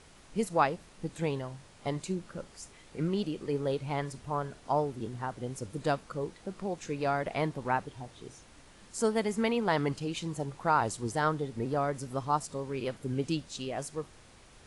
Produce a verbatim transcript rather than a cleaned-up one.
His wife, Petronio, and two cooks immediately laid hands upon all the inhabitants of the dove-cote, the poultry-yard, and the rabbit-hutches, so that as many lamentations and cries resounded in the yards of the hostelry of the Medici as were